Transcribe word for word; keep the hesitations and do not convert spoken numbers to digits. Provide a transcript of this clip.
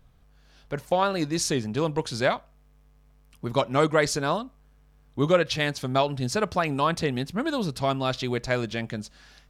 But finally this season, Dylan Brooks is out. We've got no Grayson Allen. We've got a chance for Melton to, instead of playing nineteen minutes, remember there was a time last year where Taylor Jenkins